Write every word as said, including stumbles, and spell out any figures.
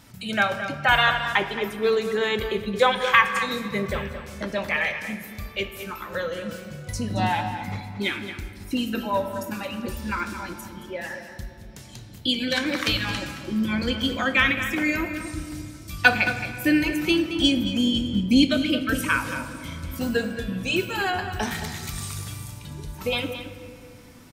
you know, pick that up. I think it's really good. If you don't have to, then don't. Then don't get it. It's not really too, uh, you know, feasible for somebody who's not going to be uh, eating them if they don't normally eat organic cereal. Okay, okay. So the next thing is the Viva paper towel. So the Viva uh, Van